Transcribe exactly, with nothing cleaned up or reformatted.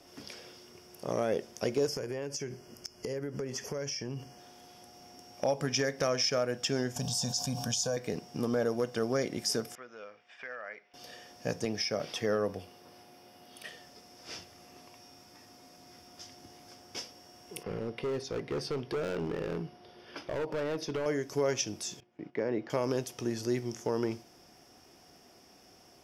Alright, I guess I've answered everybody's question. All projectiles shot at two hundred fifty-six feet per second, no matter what their weight, except for the ferrite. That thing shot terrible. Okay, so I guess I'm done, man. I hope I answered all your questions. If you got any comments, please leave them for me.